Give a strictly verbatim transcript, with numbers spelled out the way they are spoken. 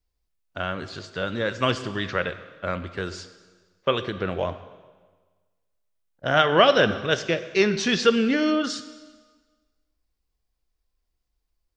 Um, it's just, uh, yeah, it's nice to retread it um, because I felt like it'd been a while. Uh, right then, let's get into some news.